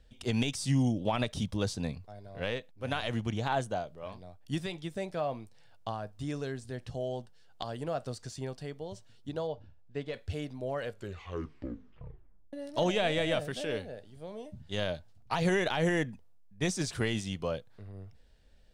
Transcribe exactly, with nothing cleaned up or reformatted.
it makes you want to keep listening. I know, right? But not everybody has that, bro. I know. You think you think um uh dealers, they're told uh you know, at those casino tables, you know, they get paid more if they hypo. Oh yeah, yeah, yeah, for sure. You feel me? Yeah. I heard I heard this is crazy, but mm-hmm.